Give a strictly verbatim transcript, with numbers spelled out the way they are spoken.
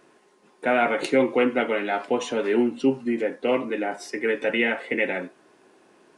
Cada región cuenta con el apoyo de un subdirector de la Secretaría General.